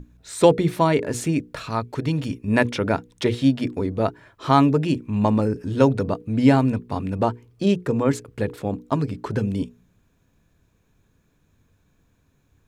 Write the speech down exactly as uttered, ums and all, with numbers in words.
Shopify ꯑꯁꯤ ꯊꯥ ꯈꯨꯗꯤꯡꯒꯤ ꯅꯠꯇ꯭ꯔꯒ ꯆꯍꯤꯒꯤ ꯑꯣꯏꯕ ꯍꯥꯡꯕꯒꯤ ꯃꯃꯜ ꯂꯧꯗꯕ ꯃꯤꯌꯥꯝꯅ ꯄꯥꯝꯅꯕ ꯏ ꯀꯃꯔꯁ ꯄ꯭ꯂꯦꯠꯐꯣꯔꯝ ꯑꯃꯒꯤ ꯈꯨꯗꯝꯅꯤ꯫